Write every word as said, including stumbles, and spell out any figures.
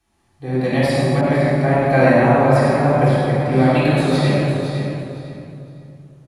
Debe tenerse en cuenta que está encadenado hacia una perspectiva microsocial.